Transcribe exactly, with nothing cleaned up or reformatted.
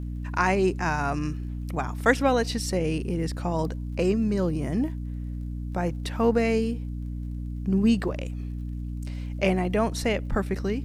I, um, wow. First of all, let's just say it is called A Million by Tobe Nwigwe. And I don't say it perfectly